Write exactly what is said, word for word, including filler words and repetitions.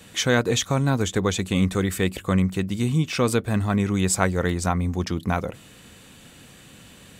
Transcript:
شاید اشکال نداشته باشه که اینطوری فکر کنیم که دیگه هیچ راز پنهانی روی سیاره زمین وجود نداره.